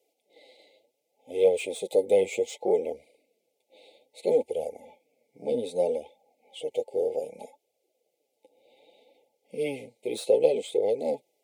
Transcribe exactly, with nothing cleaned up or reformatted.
Я учился тогда еще в школе. Скажу прямо, мы не знали, что такое война. И представляли, что война